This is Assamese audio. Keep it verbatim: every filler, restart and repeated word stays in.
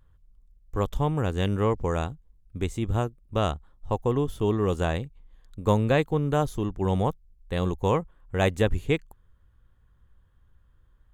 প্ৰথম ৰাজেন্দ্ৰৰ পৰা বেছিভাগ বা সকলো চোল ৰজাই গংগাইকোণ্ডা চোলপুৰমত তেওঁলোকৰ ৰাজ্যাভিষেক কৰিছিল।